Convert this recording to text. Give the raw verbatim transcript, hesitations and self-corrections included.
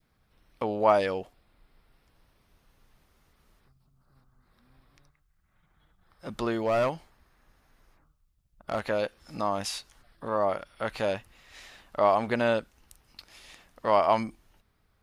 A whale. A blue whale? Okay, nice. Right, okay. Alright, I'm gonna... Right, I'm